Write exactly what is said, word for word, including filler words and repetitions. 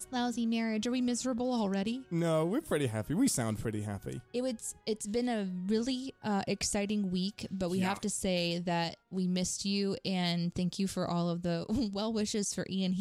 lousy marriage. Are we miserable already? No, we're pretty happy. We sound pretty happy. It was, it's been a really uh, exciting week, but we yeah. have to say that we missed you and thank you for all of the well wishes for Ian.